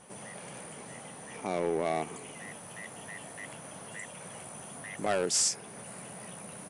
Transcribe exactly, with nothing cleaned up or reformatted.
how uh, virus